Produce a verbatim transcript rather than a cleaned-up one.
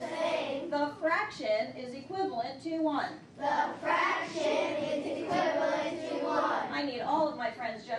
Same. The fraction is equivalent to one. The fraction is equivalent to one. I need all of my friends just